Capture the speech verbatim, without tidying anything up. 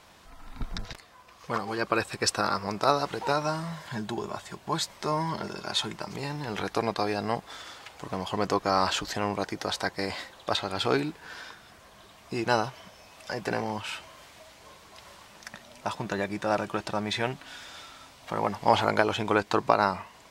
Bueno, pues ya parece que está montada, apretada, el tubo de vacío puesto, el de gasoil también, el retorno todavía no, porque a lo mejor me toca succionar un ratito hasta que pasa el gasoil. Y nada, ahí tenemos la junta ya quitada del colector de admisión, pero bueno, vamos a arrancarlo sin colector para